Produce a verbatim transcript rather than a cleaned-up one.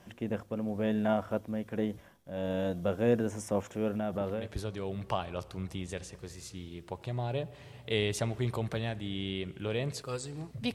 کې د خپل موبایل نه ختمه کړئ بغیر د software نه بغیر. Un episodio, un pilot, un teaser se così si può chiamare, e siamo qui in compagnia di Lorenzo, Cosimo,